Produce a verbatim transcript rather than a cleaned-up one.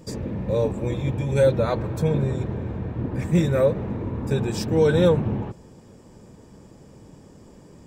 of when you do have the opportunity, you know, to destroy them.